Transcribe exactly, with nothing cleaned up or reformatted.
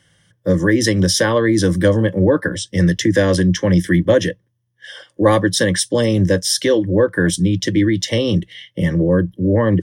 of raising the salaries of government workers in the two thousand twenty-three budget. Robertson explained that skilled workers need to be retained and warned